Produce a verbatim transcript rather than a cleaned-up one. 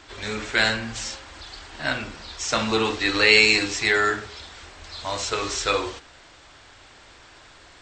new friends, and some little delay is here also, so